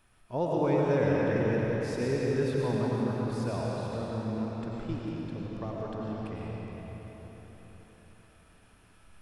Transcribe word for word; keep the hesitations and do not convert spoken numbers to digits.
All the way there, David had saved this moment for himself, struggling not to peek until the proper time came.